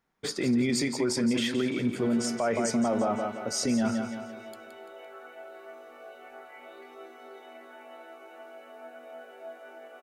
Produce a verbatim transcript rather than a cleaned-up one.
His interest in music was initially influenced by his mother, a singer.